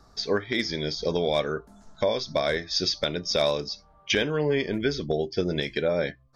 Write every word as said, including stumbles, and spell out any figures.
or haziness of the water caused by suspended solids generally invisible to the naked eye.